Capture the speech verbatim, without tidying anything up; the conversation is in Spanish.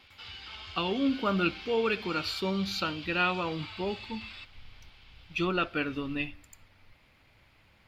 Aun cuando el pobre corazón sangraba un poco, yo la perdoné.